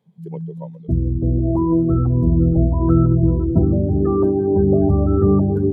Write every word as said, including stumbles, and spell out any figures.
è molto comodo.